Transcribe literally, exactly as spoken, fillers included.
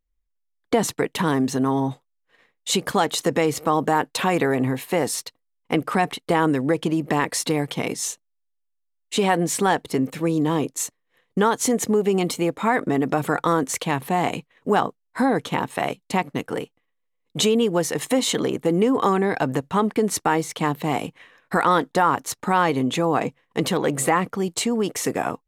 Desperate times and all. She clutched the baseball bat tighter in her fist and crept down the rickety back staircase. She hadn't slept in three nights, not since moving into the apartment above her aunt's cafe. Well, her cafe, technically. Jeannie was officially the new owner of the Pumpkin Spice Cafe, her Aunt Dot's pride and joy, until exactly two weeks ago.